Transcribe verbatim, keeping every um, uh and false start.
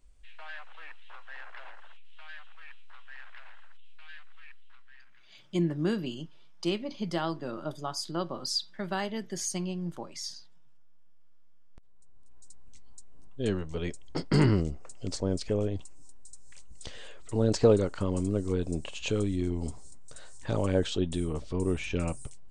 In the movie, David Hidalgo of Los Lobos provided the singing voice. Hey everybody, it's Lance Kelly from Lance Kelly dot com. I'm going to go ahead and show you how I actually do a Photoshop